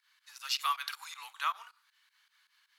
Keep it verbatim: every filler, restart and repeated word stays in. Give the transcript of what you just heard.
Zažíváme druhý lockdown?